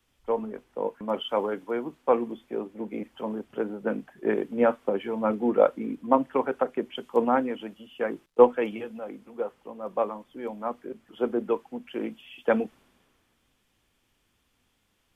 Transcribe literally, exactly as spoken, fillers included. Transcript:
Z strony jest to marszałek województwa lubuskiego, z drugiej strony prezydent miasta Zielona Góra i mam trochę takie przekonanie, że dzisiaj trochę jedna i druga strona balansują na tym, żeby dokuczyć temu